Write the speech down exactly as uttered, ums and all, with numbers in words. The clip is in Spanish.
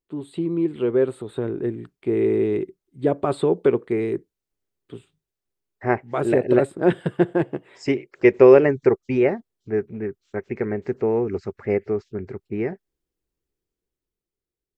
tu símil reverso, o sea, el, el que ya pasó, pero que pues Ajá, va hacia la, la- atrás. sí, que toda la entropía de, de prácticamente todos los objetos, la entropía,